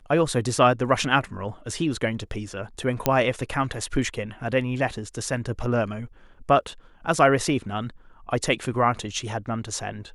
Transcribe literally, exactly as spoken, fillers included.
I also desired the Russian admiral, as he was going to Pisa, to inquire if the Countess Pushkin had any letters to send to Palermo, but, as I received none, I take for granted she had none to send.